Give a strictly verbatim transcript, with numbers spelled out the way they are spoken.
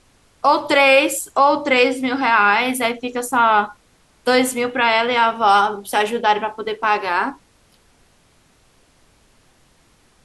Ou três, ou três mil reais, aí fica só dois mil para ela e a avó se ajudarem para poder pagar.